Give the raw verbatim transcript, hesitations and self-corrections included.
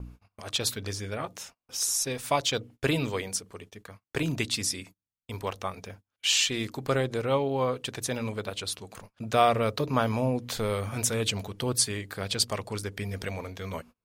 acestui deziderat se face prin voință politică, prin decizii importante. Și cu părere de rău, cetățenii nu ved acest lucru. Dar tot mai mult înțelegem cu toții că acest parcurs depinde în primul rând de noi.